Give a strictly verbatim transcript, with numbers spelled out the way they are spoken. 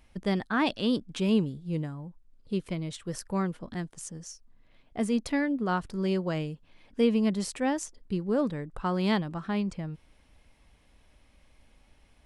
But then I ain't Jamie, you know, he finished with scornful emphasis, as he turned loftily away, leaving a distressed, bewildered Pollyanna behind him.